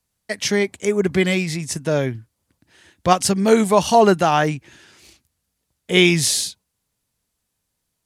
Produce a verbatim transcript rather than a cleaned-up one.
electric, it would have been easy to do. But to move a holiday is